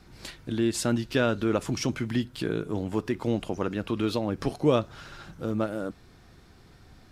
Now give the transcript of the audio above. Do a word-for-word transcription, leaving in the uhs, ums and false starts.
Les syndicats de la fonction publique ont voté contre, voilà bientôt deux ans. Et pourquoi euh, ma...